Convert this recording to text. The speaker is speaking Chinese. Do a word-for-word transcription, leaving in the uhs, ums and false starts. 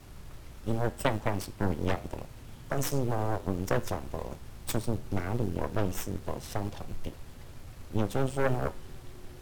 因为状况是不一样的。但是呢，我们在讲的就是哪里有类似的相同点，也就是说呢，